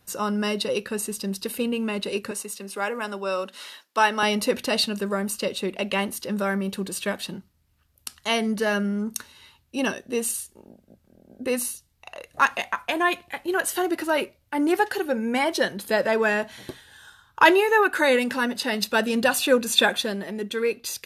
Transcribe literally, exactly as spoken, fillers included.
on major ecosystems, defending major ecosystems right around the world by my interpretation of the Rome Statute against environmental destruction. And, um, you know, there's, there's, I, and I, you know, it's funny because I, I never could have imagined that they were, I knew they were creating climate change by the industrial destruction and the direct